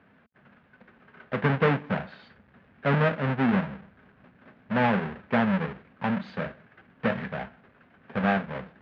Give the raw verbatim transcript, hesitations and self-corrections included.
Y gymdeithas, yma yn ddion, nawr, ganrif, amser, dechrau, cyfarfod.